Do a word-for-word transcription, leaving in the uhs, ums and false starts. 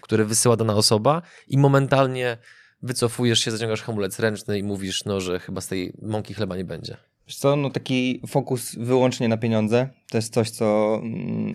które wysyła dana osoba i momentalnie wycofujesz się, zaciągasz hamulec ręczny i mówisz, no, że chyba z tej mąki chleba nie będzie. Wiesz co, no taki fokus wyłącznie na pieniądze to jest coś, co